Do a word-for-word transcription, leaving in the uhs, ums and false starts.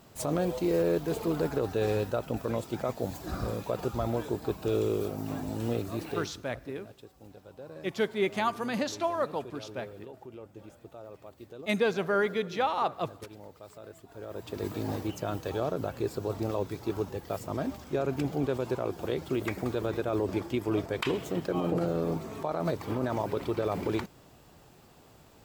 Clasament e destul de greu de dat un pronostic acum, cu atât mai mult cu cât nu există perspective. Acest punct de vedere. It took the account from a historical perspective. Locurilor de disputare al partidelor. And does a very good job of o clasare superioară celei din ediția anterioară, dacă e să vorbim la obiectivul de clasament, iar din punct de vedere al proiectului, din punct de vedere al obiectivului pe club, suntem în parametri, nu ne-am abătut de la politică.